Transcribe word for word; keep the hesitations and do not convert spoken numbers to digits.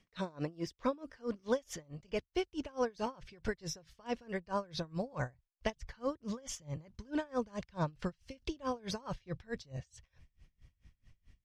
com and use promo code LISTEN to get fifty dollars off your purchase of five hundred dollars or more. That's code LISTEN at Blue Nile dot com for fifty dollars off your purchase.